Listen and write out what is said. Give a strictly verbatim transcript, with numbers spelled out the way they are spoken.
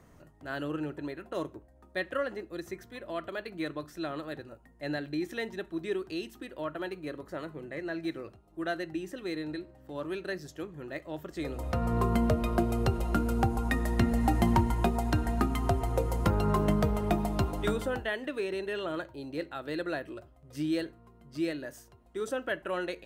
നാനൂറ് newton metre ടോർക്കും. Petrol engine ഒരു six speed automatic gear ബോക്സിലാണ് വരുന്നത്. എന്നാൽ ഡീസൽ എഞ്ചിന് പുതിയൊരു eight speed automatic gear box ആണ് ഹ്യുണ്ടായി നൽകിയിട്ടുള്ളത്. കൂടാതെ ഡീസൽ വേരിയന്റിൽ ഫോർ വീൽ ഡ്രൈവ് സിസ്റ്റവും ഹ്യുണ്ടായി ഓഫർ ചെയ്യുന്നു. ട്യൂസോൺ രണ്ട് വേരിയന്റുകളാണ് ഇന്ത്യയിൽ അവൈലബിൾ ആയിട്ടുള്ളത്, G L, G L S. Tucson പെട്രോളിന്റെ